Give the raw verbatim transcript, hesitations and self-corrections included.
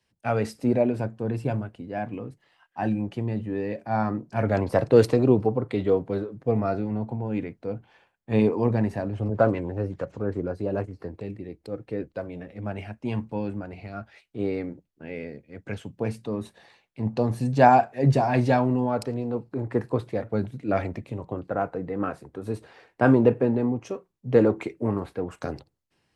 a vestir a los actores y a maquillarlos, alguien que me ayude a, a organizar todo este grupo, porque yo, pues, por más de uno como director, eh, organizarlos, uno también necesita, por decirlo así, al asistente del director, que también eh, maneja tiempos, maneja eh, eh, eh, presupuestos. Entonces ya, eh, ya, ya uno va teniendo que costear pues la gente que uno contrata y demás. Entonces también depende mucho de lo que uno esté buscando.